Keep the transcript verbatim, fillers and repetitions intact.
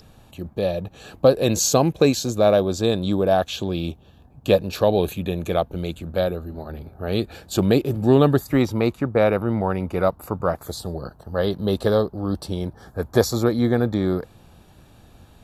your bed. But in some places that I was in, you would actually get in trouble if you didn't get up and make your bed every morning, right? So make, rule number three is make your bed every morning, get up for breakfast and work, right? Make it a routine that this is what you're going to do